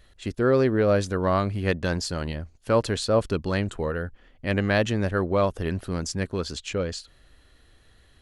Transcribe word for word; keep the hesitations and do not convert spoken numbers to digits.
She thoroughly realized the wrong he had done Sonia, felt herself to blame toward her, and imagined that her wealth had influenced Nicholas's choice.